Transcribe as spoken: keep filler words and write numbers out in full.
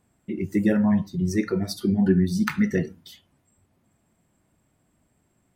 et est également utilisé comme instrument de musique métallique.